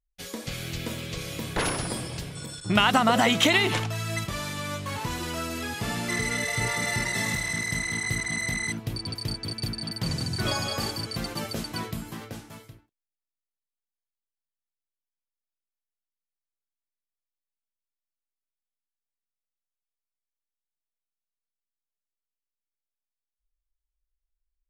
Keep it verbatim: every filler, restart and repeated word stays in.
まだまだいける。